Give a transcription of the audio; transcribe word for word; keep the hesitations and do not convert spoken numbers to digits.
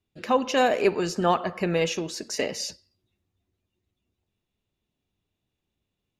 culture, it was not a commercial success.